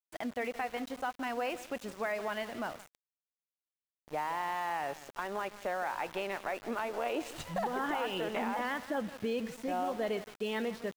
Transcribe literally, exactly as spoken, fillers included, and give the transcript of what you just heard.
and thirty-five inches off my waist, which is where I wanted it most. Yes, I'm like Sarah. I gain it right in my waist. Right, and that's a big signal so. that it's damaged, that